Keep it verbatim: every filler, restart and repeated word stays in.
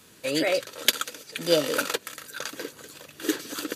Eight. Great. Yay.